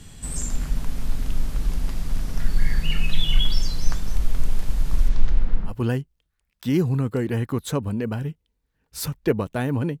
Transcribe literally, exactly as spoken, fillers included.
आफूलाई के हुन गइरहेको छ भन्नेबारे सत्य बताएँ भने